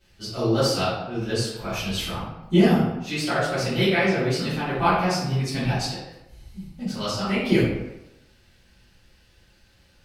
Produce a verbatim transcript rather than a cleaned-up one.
Alyssa, who this question is from. Yeah. She starts by saying, hey guys, I recently found your podcast and think it's fantastic. Thanks, Alyssa. Thank you.